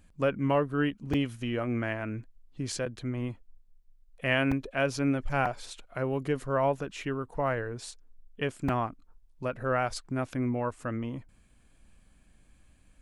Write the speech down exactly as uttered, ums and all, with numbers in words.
"Let Marguerite leave the young man," he said to me, "and, as in the past, I will give her all that she requires. If not, let her ask nothing more from me."